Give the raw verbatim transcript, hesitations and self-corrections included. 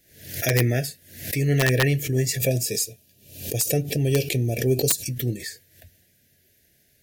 Además, tiene una gran influencia francesa, bastante mayor que en Marruecos y Túnez.